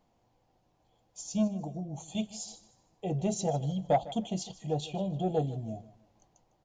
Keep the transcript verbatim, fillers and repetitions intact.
Singhu Fix est desservie par toutes les circulations de la ligne.